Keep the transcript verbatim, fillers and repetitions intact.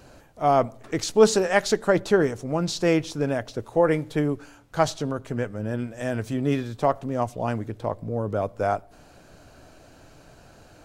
Uh, explicit exit criteria from one stage to the next according to customer commitment. And, and if you needed to talk to me offline, we could talk more about that.